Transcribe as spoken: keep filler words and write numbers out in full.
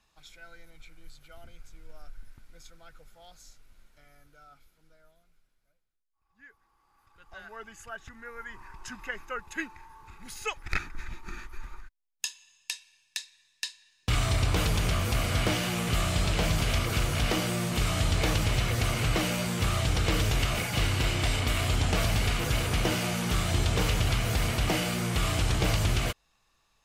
Australian introduced Johnny to uh, Mister Michael Foss, and uh, from there on, right? Yeah. Unworthy slash humility, two K thirteen. What's up?